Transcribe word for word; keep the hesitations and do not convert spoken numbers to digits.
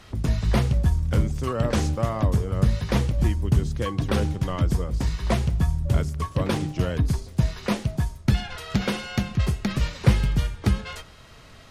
And through our style, you know, people just came to recognize us as the Funky Dreads.